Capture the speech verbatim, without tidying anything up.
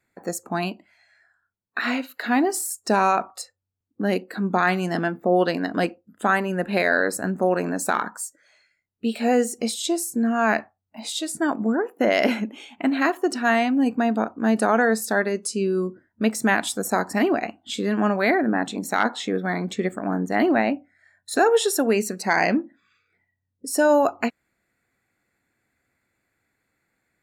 at this point, I've kind of stopped like combining them and folding them, like finding the pairs and folding the socks, because it's just not, it's just not worth it. And half the time, like my, my daughter started to mix match the socks anyway. She didn't want to wear the matching socks. She was wearing two different ones anyway. So that was just a waste of time. So I